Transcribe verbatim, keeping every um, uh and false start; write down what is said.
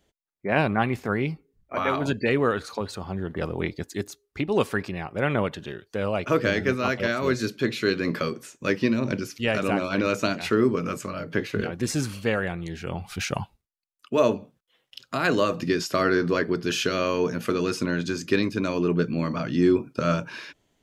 Yeah, ninety-three. Wow. There was a day where it was close to one hundred the other week. It's it's people are freaking out. They don't know what to do. They're like, okay, because you know, like, I always just picture it in coats. Like, you know, I just, yeah, exactly. I don't know. I know that's not yeah. true, but that's what I picture no, it. This is very unusual for sure. Well, I love to get started like with the show and for the listeners, just getting to know a little bit more about you. The,